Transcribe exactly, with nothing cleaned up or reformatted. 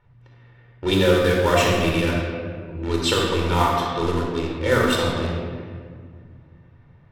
We know that Russian media would certainly not deliberately air something